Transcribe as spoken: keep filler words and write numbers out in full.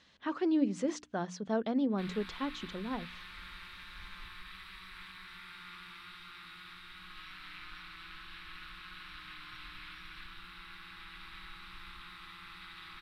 How can you exist thus without anyone to attach you to life?